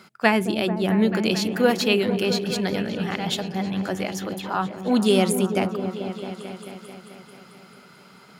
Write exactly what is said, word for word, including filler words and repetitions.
kvázi egy ilyen működési költségünk, és, és nagyon-nagyon hálásak lennénk azért, hogyha úgy érzitek,